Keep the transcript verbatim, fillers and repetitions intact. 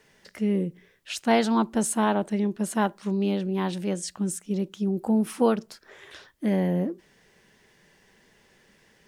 que estejam a passar ou tenham passado pelo mesmo e às vezes conseguir aqui um conforto uh,